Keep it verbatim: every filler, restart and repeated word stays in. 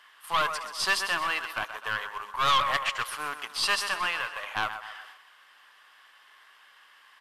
floods consistently, the fact that they're able to grow extra food consistently, that they have